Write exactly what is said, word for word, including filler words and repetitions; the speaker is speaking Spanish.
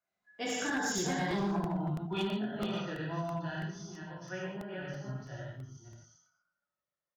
Es conocida como Queen of the Mountains, reina de las montañas.